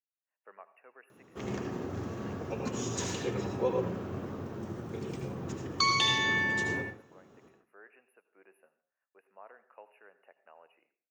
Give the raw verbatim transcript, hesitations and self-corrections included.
from October sixteenth. Exploring the convergence of Buddhism with modern culture and technology.